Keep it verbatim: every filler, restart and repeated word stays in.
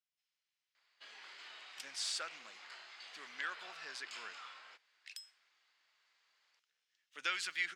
Then suddenly, through a miracle of his, it grew. For those of you who